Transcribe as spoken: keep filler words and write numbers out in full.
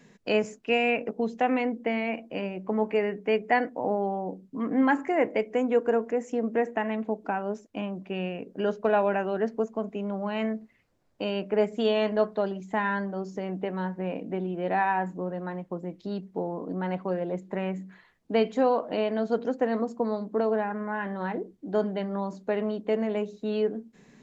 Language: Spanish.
es que justamente eh, como que detectan o m- más que detecten, yo creo que siempre están enfocados en que los colaboradores pues continúen eh, creciendo, actualizándose en temas de, de liderazgo, de manejos de equipo, y manejo del estrés. De hecho, eh, nosotros tenemos como un programa anual donde nos permiten elegir